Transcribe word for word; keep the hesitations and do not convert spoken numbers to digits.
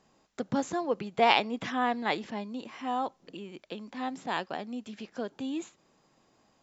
the person will be there anytime like if I need help in in times that I got any difficulties